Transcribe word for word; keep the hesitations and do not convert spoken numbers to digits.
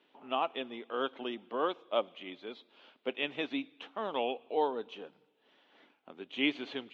not in the earthly birth of Jesus, but in his eternal origin. Now, the Jesus whom